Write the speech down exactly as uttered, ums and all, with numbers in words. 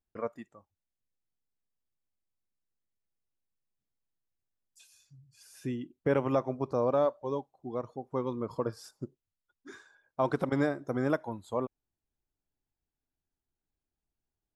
ratito. Sí, pero pues la computadora puedo jugar ju- juegos mejores. Aunque también, eh, también en la consola.